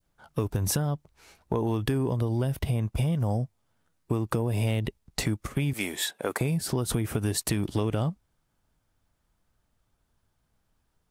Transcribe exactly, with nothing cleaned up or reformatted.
opens up, what we'll do on the left hand panel, we'll go ahead to previews. Okay, so let's wait for this to load up.